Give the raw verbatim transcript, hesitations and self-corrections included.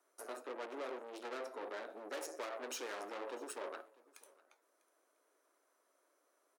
Miasta wprowadziła również dodatkowe, bezpłatne przejazdy autobusowe.